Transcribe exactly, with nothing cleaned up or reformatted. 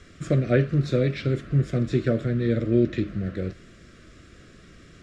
Von alten Zeitschriften fand sich auch ein Erotikmagazin.